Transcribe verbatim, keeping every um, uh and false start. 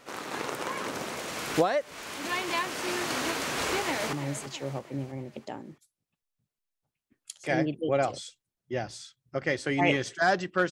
What? We're going down to dinner. What is that you were hoping you were going to get done? So okay, what else? Yes. Okay, so you All need right. a strategy person.